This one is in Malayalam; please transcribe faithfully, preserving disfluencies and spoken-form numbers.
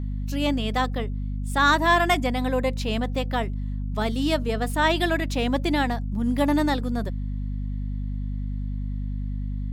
രാഷ്ട്രീയ നേതാക്കൾ സാധാരണ ജനങ്ങളുടെ ക്ഷേമത്തേക്കാൾ വലിയ വ്യവസായികളുടെ ക്ഷേമത്തിനാണ് മുൻഗണന നൽകുന്നത്.